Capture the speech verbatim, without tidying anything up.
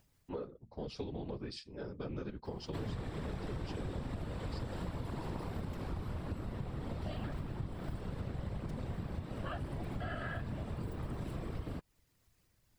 Ama konsolum olmadığı için, yani bende de bir konsol olsa bir şey yok.